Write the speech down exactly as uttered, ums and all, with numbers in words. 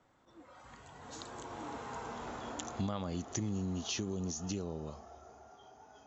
мама и ты мне ничего не сделала